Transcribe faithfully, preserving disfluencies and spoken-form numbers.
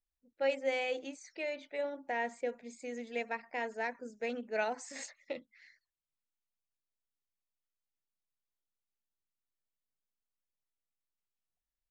Pois é, isso que eu ia te perguntar, se eu preciso de levar casacos bem grossos.